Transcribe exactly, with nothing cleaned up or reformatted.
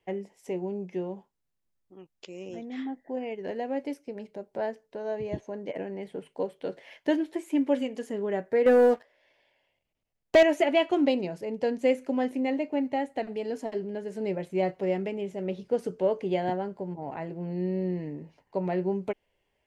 según yo. Ok. Ay, no me acuerdo. La verdad es que mis papás todavía fondearon esos costos. Entonces no estoy cien por ciento segura, pero, pero se había convenios. Entonces, como al final de cuentas también los alumnos de esa universidad podían venirse a México, supongo que ya daban como algún, como algún